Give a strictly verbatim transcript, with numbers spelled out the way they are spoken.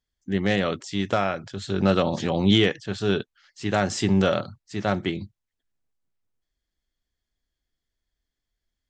里面有鸡蛋，就是那种溶液，就是鸡蛋心的鸡蛋饼。